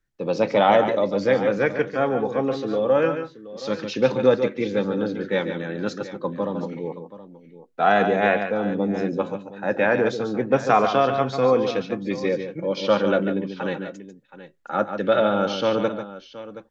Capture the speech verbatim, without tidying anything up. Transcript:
كنت بذاكر عادي، اه بذاكر بذاكر فاهم وبخلص اللي ورايا، بس ما كانش بياخد وقت كتير زي ما الناس بتعمل، يعني الناس كانت مكبره الموضوع. عادي قاعد فاهم بنزل باخد حياتي عادي، بس أنا جيت بس على شهر خمسة هو اللي شديت بزيادة، هو الشهر اللي قبل الامتحانات. قعدت بقى الشهر ده